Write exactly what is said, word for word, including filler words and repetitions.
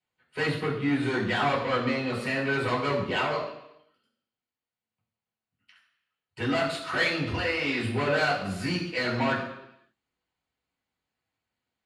Facebook user Gallup or Emmanuel Sanders. I'll go Gallup. Deluxe Crane Plays. What up, Zeke and Mark